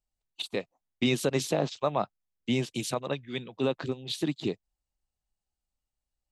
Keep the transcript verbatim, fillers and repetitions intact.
İşte bir insan istersin ama bir ins- insanlara güvenin o kadar kırılmıştır ki